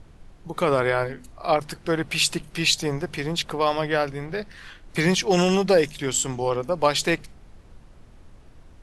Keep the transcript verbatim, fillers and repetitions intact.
Bu kadar yani. Artık böyle piştik piştiğinde, pirinç kıvama geldiğinde pirinç ununu da ekliyorsun bu arada. Başta ek-